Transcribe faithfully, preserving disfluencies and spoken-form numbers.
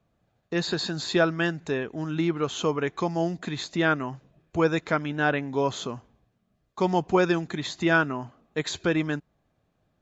Es esencialmente un libro sobre cómo un cristiano puede caminar en gozo. ¿Cómo puede un cristiano experimentar